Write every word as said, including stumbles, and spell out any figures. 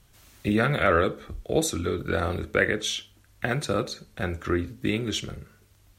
A young Arab, also loaded down with baggage, entered and greeted the Englishman.